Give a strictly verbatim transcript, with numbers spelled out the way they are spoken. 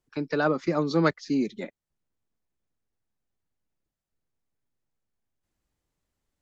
ممكن تلعبها في انظمه كتير يعني.